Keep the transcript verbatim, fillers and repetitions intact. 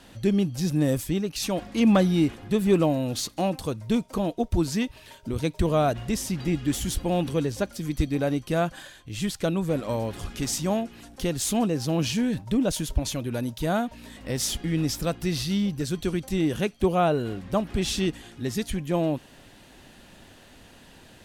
deux mille dix-neuf, élection émaillée de violence entre deux camps opposés. Le rectorat a décidé de suspendre les activités de l'A N E C A jusqu'à nouvel ordre. Question, quels sont les enjeux de la suspension de l'A N E C A? Est-ce une stratégie des autorités rectorales d'empêcher les étudiants